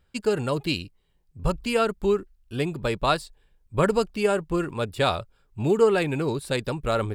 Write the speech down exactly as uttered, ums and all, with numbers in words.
Seeker నౌతీ Bakhtiyar పుర్ link bypass, బఢ్ Bakhtiyar పుర్ మధ్య మూడో లైనును సైతం ప్రారంభించారు.